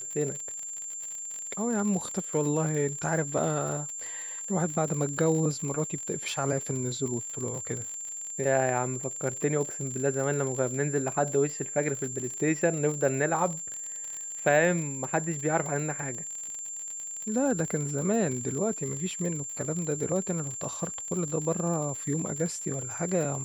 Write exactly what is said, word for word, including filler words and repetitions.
فينك؟ اه يا عم مختفي والله، انت عارف بقى. الواحد بعد ما اتجوز مراتي بتقفش عليا في النزول والطلوع كده. يا يا عم فكرتني، اقسم بالله زمان لما كنا بننزل لحد وش الفجر في البلاي ستيشن نفضل نلعب. فاهم؟ محدش بيعرف عننا حاجه. لا ده كان زمان، دلوقتي مفيش منه الكلام ده. دلوقتي انا لو اتأخرت كل ده بره في يوم اجازتي ولا حاجة